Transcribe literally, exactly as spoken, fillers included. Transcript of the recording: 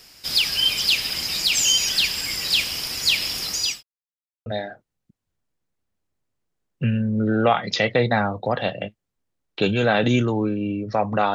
Nè, ừm, loại trái cây nào có thể kiểu như là đi lùi vòng đời